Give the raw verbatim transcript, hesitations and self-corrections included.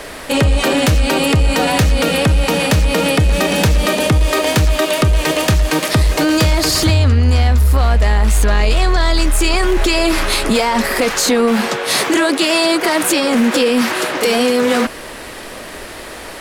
Не шли мне фото свои валентинки, я хочу другие картинки. Ты влюблен.